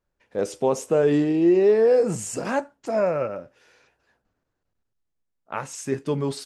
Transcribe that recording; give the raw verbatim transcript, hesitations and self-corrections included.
Resposta exata! Acertou meus